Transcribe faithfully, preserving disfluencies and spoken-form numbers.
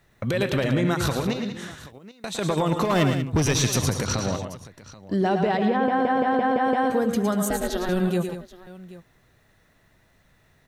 מקבלת בימים האחרונים, סשה ברון כהן הוא זה שצוחק אחרון. לבעיה עשרים ואחת סבג' רעיון גיאו.